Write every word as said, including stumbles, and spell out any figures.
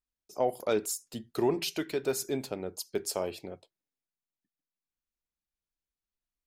Auch als die Grundstücke des Internets bezeichnet.